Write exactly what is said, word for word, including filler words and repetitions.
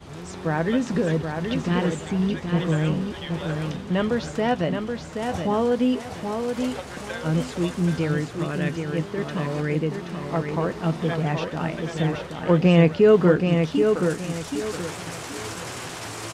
Sprouted is good. Sprouted you is gotta good. see you gotta the grain. Number seven. Number seven. Quality, quality, unsweetened dairy products, if they're tolerated, are part of the DASH diet. So organic yogurt, organic yogurt.